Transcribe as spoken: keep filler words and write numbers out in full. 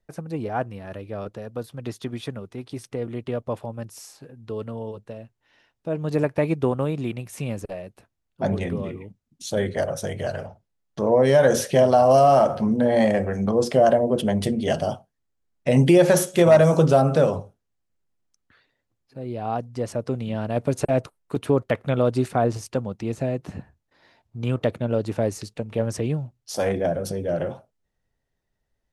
ऐसा मुझे याद नहीं आ रहा है क्या होता है, बस उसमें डिस्ट्रीब्यूशन होती है कि स्टेबिलिटी और परफॉर्मेंस दोनों होता है। पर मुझे लगता है कि दोनों ही लिनक्स ही हैं शायद, हाँ जी, हाँ उबुंटू जी। और वो। सही कह रहे हो, सही कह रहे हो। तो यार इसके अलावा तुमने विंडोज के बारे में कुछ मेंशन किया था, एन टी एफ एस के हाँ बारे में कुछ जानते हो? सर याद जैसा तो नहीं आ रहा है, पर शायद कुछ वो टेक्नोलॉजी फाइल सिस्टम होती है शायद, न्यू टेक्नोलॉजी फाइल सिस्टम, क्या मैं सही हूँ? सही जा रहे हो, सही जा रहे हो।